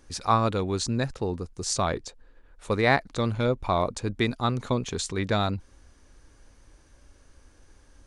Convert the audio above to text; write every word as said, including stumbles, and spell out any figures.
His ardour was nettled at the sight, for the act on her part had been unconsciously done.